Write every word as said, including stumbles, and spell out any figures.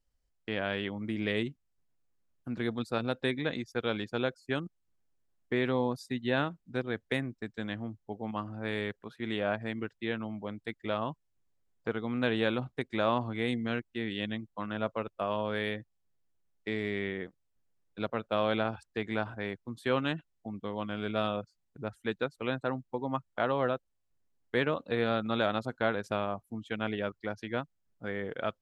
que hay un delay entre que pulsas la tecla y se realiza la acción, pero si ya de repente tenés un poco más de posibilidades de invertir en un buen teclado, te recomendaría los teclados gamer que vienen con el apartado de eh, el apartado de las teclas de funciones junto con el de las, de las flechas. Suelen estar un poco más caros, ¿verdad? Pero eh, no le van a sacar esa funcionalidad clásica de, a-